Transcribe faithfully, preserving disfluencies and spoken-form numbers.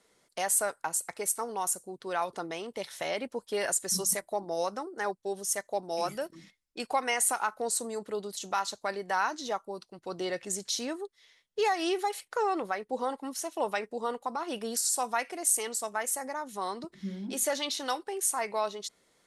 essa a, a questão nossa cultural também interfere, porque as pessoas se acomodam, né? O povo se acomoda Isso. e começa a consumir um produto de baixa qualidade, de acordo com o poder aquisitivo, e aí vai ficando, vai empurrando, como você falou, vai empurrando com a barriga. E isso só vai crescendo, só vai se agravando. E Uhum. se a gente não pensar igual a gente